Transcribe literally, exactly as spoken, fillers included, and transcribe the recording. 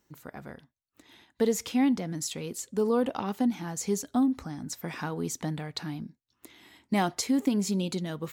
forever. But as Karen demonstrates, the Lord often has his own plans for how we spend our time. Now, two things you need to know before